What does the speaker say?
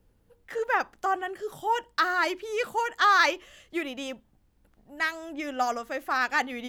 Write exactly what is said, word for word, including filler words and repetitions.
คือแบบตอนนั้นคือโคตรอายพี่โคตรอายอยู่ดีๆนั่งยืนรอรถไฟฟ้ากันอยู่ดี